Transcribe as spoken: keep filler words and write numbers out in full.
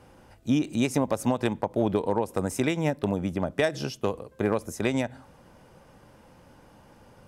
И если мы посмотрим по поводу роста населения, то мы видим опять же, что прирост населения